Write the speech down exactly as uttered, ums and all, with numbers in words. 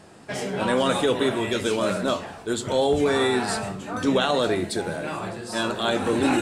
And they want to kill people because they want to. No, there's always duality to that, and I believe